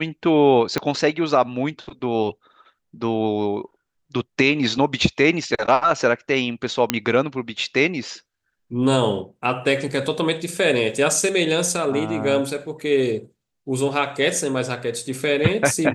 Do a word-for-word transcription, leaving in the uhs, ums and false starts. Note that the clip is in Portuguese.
muito. Você consegue usar muito do, do, do tênis no beach tênis? Será? Será que tem um pessoal migrando para o beach tênis? Não, a técnica é totalmente diferente. A semelhança ali, Ah, digamos, é porque usam raquetes, né, mas raquetes diferentes, e